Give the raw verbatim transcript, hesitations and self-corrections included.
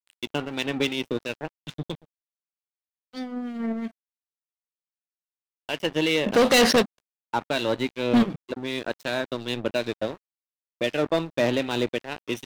इतना तो मैंने भी नहीं सोचा था। अच्छा चलिए, तो कैसे आपका लॉजिक मतलब में अच्छा है तो मैं बता देता हूँ। पेट्रोल पंप पहले माले पे था, इस